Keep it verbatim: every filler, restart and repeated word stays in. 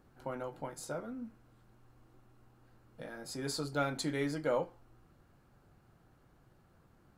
zero point zero point seven. And see, this was done two days ago.